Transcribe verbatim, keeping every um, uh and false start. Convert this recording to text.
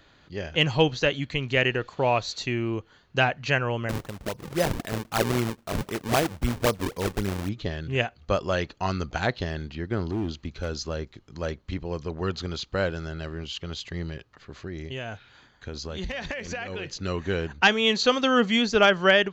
Yeah. In hopes that you can get it across to that general American public. Yeah, and I mean, uh, it might beat up the opening weekend. Yeah. But like on the back end, you're gonna lose because like like people, the word's gonna spread, and then everyone's just gonna stream it for free. Yeah. Because like, yeah, exactly. You know, it's no good. I mean, some of the reviews that I've read